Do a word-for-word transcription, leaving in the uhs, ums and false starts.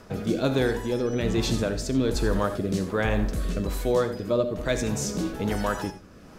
The other, the other organizations that are similar to your market and your brand. Number four, develop a presence in your market.